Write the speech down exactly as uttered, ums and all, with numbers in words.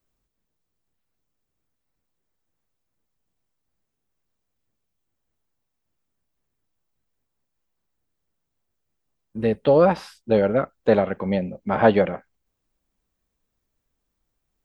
De todas, de verdad, te la recomiendo. Vas a llorar.